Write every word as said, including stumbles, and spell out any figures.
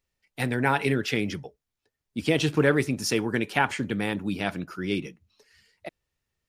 and they're not interchangeable. You can't just put everything to say we're going to capture demand we haven't created.